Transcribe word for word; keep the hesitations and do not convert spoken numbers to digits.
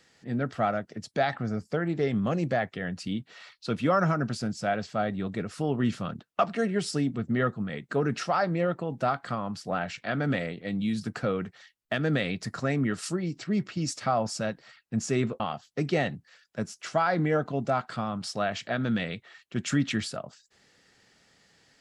in their product. It's backed with a thirty day money back guarantee. So if you aren't one hundred percent satisfied, you'll get a full refund. Upgrade your sleep with Miracle Made. Go to try miracle dot com slash M M A and use the code M M A to claim your free three-piece towel set and save off. Again, that's try miracle dot com slash M M A to treat yourself.